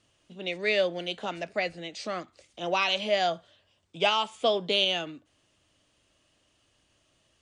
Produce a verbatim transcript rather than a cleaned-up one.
keeping it real when it comes to President Trump. And why the hell y'all so damn